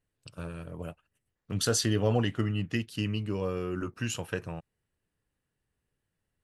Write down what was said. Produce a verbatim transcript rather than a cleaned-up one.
Euh, voilà. Donc ça, c'est vraiment les communautés qui émigrent euh, le plus en fait en